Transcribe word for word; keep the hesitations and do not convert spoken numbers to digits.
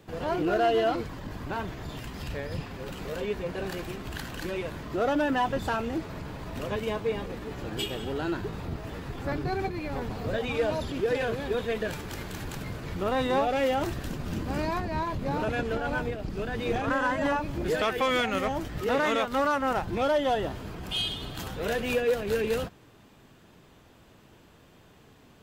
Nora ये ma'am, Nora ये centre में देखिए, ये नोरा मैम यहाँ पे सामने, नोरा जी यहाँ पे यहाँ पे बोला ना सेंटर में देखिए नोरा जी, ये ये ये सेंटर नोरा ये नोरा ये नोरा मैम, नोरा मैम ये Nora ji start for you Nora Nora Nora Nora Nora ये ये नोरा जी ये ये ये